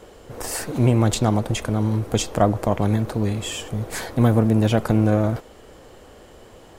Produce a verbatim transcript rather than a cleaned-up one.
Mă imaginam atunci când am pășit pragul Parlamentului și ne mai vorbim deja când